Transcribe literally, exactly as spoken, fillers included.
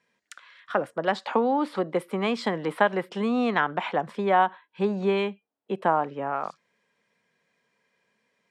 خلص بلشت حوس، والديستنيشن اللي صار لي سنين عم بحلم فيها هي إيطاليا.